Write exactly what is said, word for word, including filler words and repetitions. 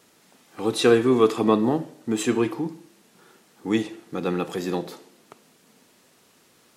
Retirez-vous votre amendement, monsieur Bricout ? Oui, madame la présidente.